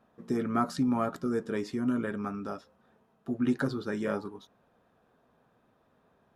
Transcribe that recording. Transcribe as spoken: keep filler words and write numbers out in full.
Comete el máximo acto de traición a la Hermandad: publica sus hallazgos.